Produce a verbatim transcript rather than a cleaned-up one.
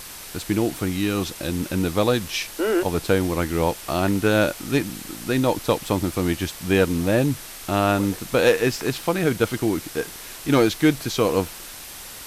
It's been open for years in, in the village mm. of the town where I grew up, and uh, they they knocked up something for me just there and then. And but it's it's funny how difficult, it, you know. It's good to sort of